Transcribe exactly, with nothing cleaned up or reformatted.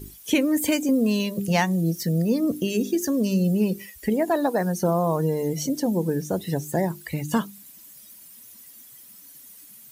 김세진님, 양미수님, 이희숙님이 들려달라고 하면서 네, 신청곡을 써주셨어요. 그래서